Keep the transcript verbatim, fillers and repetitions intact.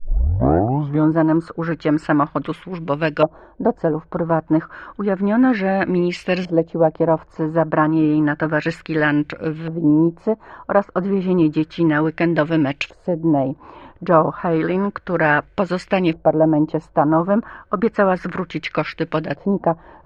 związanym z użyciem samochodu służbowego do celów prywatnych. Ujawniono, że minister zleciła kierowcy zabranie jej na towarzyski lunch w winnicy oraz odwiezienie dzieci na weekendowy mecz w Sydney. Jo Halin, która pozostanie w parlamencie stanowym, obiecała zwrócić koszty podatnika.